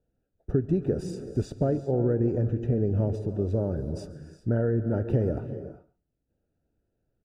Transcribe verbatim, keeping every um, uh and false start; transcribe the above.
Perdiccas, despite already entertaining hostile designs, married Nicaea.